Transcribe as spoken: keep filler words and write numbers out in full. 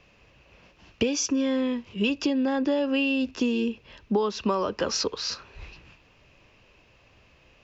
Песня «Вите надо выйти», босс молокосос.